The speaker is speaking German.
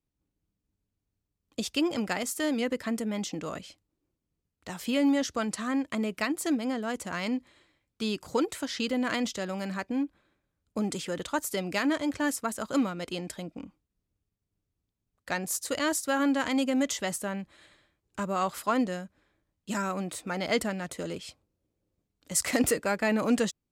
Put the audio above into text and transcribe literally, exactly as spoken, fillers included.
Ich ging im Geiste mir bekannte Menschen durch. Da fielen mir spontan eine ganze Menge Leute ein, die grundverschiedene Einstellungen hatten, und ich würde trotzdem gerne ein Glas was auch immer mit ihnen trinken. Ganz zuerst waren da einige Mitschwestern, aber auch Freunde, ja, und meine Eltern natürlich. Es könnte gar keine Unterschiede